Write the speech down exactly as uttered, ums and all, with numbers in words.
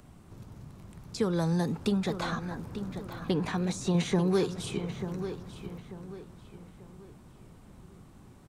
就冷冷盯着他们，令他们心生畏惧。